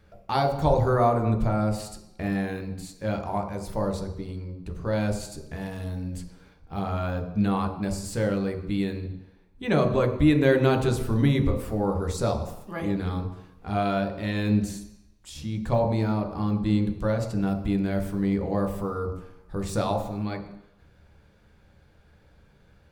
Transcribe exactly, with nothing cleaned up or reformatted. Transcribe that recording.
I've called her out in the past, and uh, as far as like being depressed and uh, not necessarily being, you know, like being there not just for me but for herself, right? You know, uh, and she called me out on being depressed and not being there for me or for herself. I'm like,